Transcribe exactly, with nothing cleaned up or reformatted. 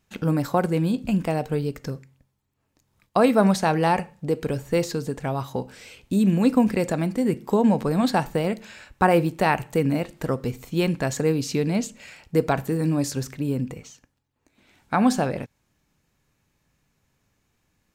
lo mejor de mí en cada proyecto. Hoy vamos a hablar de procesos de trabajo y muy concretamente de cómo podemos hacer para evitar tener tropecientas revisiones de parte de nuestros clientes. Vamos a ver.